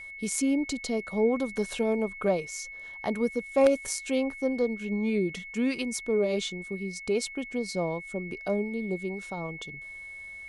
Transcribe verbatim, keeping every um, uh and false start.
He seemed to take hold of the throne of grace, and with a faith strengthened and renewed, drew inspiration for his desperate resolve from the only living fountain.